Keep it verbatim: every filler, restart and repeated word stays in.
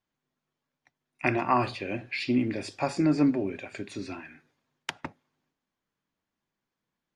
Eine Arche schien ihm das passende Symbol dafür zu sein.